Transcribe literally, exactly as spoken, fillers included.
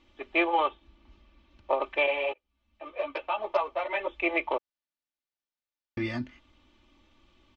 positivos porque empezamos a usar menos químicos. Bien.